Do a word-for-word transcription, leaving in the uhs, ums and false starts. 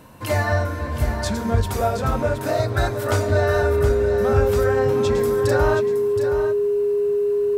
Too much blood on the pavement from them, my friend, you've done